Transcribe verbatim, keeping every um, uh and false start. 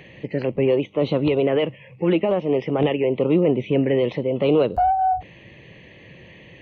Fechas del periodista Xavier Benader, publicadas en el semanario Interviú en diciembre del setenta y nueve.